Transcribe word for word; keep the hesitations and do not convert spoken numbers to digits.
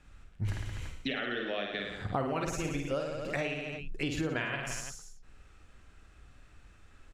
Yeah, I really like him. I want to see him be, uh, hey, H B O Max.